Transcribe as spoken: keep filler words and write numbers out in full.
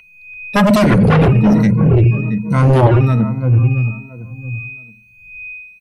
Tabii tabii. Anladım, anladım, anladım.